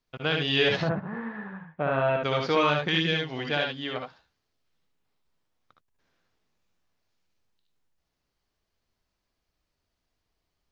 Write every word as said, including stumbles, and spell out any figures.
那你呃怎么说呢？可以先补一下一吧。